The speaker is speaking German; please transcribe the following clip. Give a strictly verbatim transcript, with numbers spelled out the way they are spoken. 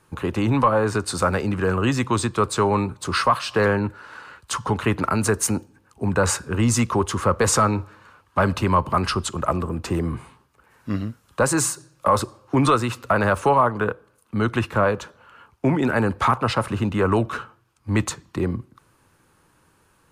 Konkrete Hinweise zu seiner individuellen Risikosituation, zu Schwachstellen, zu konkreten Ansätzen, um das Risiko zu verbessern beim Thema Brandschutz und anderen Themen. Mhm. Das ist aus unserer Sicht eine hervorragende Möglichkeit, um in einen partnerschaftlichen Dialog mit dem